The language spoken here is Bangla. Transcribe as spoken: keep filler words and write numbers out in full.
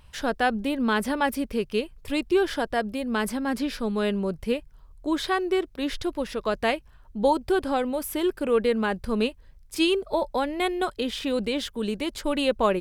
শতাব্দীর মাঝামাঝি থেকে তৃতীয় শতাব্দীর মাঝামাঝি সময়ের মধ্যে কুষাণদের পৃষ্ঠপোষকতায় বৌদ্ধধর্ম সিল্ক রোডের মাধ্যমে চীন ও অন্যান্য এশীয় দেশগুলিতে ছড়িয়ে পড়ে।